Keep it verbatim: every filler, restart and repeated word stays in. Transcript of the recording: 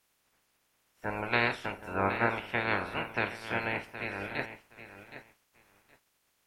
Temla-asent daɣen amek ara rzent ar tsunayt tizlit.